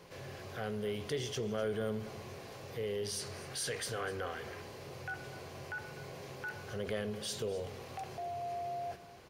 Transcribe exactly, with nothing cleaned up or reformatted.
and the digital modem is six ninety-nine. And again, store.